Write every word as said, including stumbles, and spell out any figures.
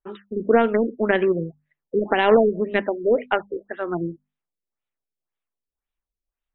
temporalment una diva. La paraula designa també el sexe femení.